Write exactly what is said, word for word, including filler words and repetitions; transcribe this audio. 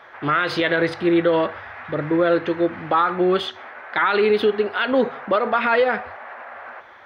Masih ada Rizky Ridho, berduel cukup bagus. Kali ini syuting, aduh berbahaya.